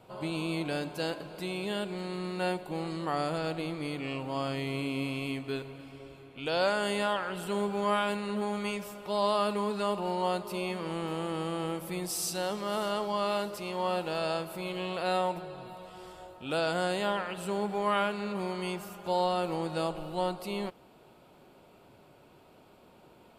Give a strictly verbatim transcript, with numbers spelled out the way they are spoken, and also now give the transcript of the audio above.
ربي لتأتينكم عالم الغيب لا يعزب عنه مثقال ذرة في السماوات ولا في الأرض لا يعزب عنه مثقال ذرة